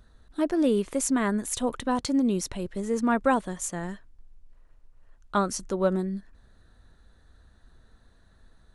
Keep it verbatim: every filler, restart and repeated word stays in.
"I believe this man that's talked about in the newspapers is my brother, sir," answered the woman.